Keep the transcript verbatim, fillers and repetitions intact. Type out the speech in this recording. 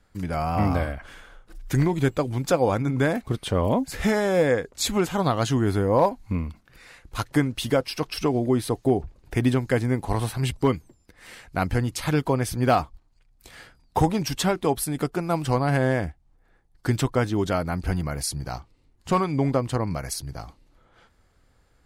입니다. 네. 등록이 됐다고 문자가 왔는데 그렇죠. 새 칩을 사러 나가시고 계세요. 음. 밖은 비가 추적추적 오고 있었고 대리점까지는 걸어서 삼십 분. 남편이 차를 꺼냈습니다. 거긴 주차할 데 없으니까 끝나면 전화해. 근처까지 오자 남편이 말했습니다. 저는 농담처럼 말했습니다.